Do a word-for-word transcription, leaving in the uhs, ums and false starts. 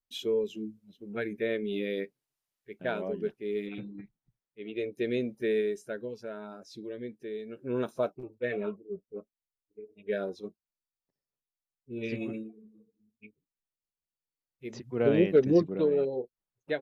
su, su vari temi e Eh, peccato voglia. perché evidentemente sta cosa sicuramente no- non ha fatto bene al gruppo in ogni caso. Sicur- E, e comunque è sicuramente, sicuramente. molto, stiamo